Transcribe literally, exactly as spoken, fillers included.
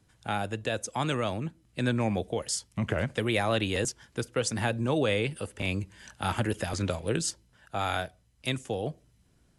uh, the debts on their own in the normal course. Okay. The reality is this person had no way of paying one hundred thousand dollars uh, in full